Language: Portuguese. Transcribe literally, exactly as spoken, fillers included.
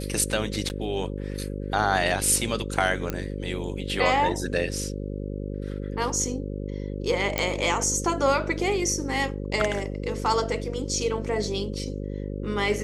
questão de, tipo, ah, é acima do cargo, né? Meio idiota É, as ideias. não, sim. E é, é, é assustador, porque é isso, né? É, eu falo até que mentiram pra gente, mas